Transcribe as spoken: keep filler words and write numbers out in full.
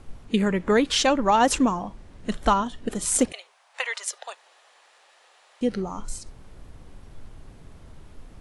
He heard a great shout arise from all, and thought with a sickening, bitter disappointment he had lost.